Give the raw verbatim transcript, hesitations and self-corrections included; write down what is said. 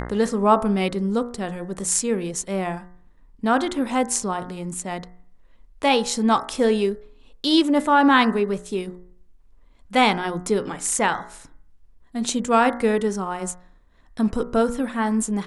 The little robber maiden looked at her with a serious air, nodded her head slightly and said, "They shall not kill you, even if I am angry with you. Then I will do it myself." And she dried Gerda's eyes and put both her hands in the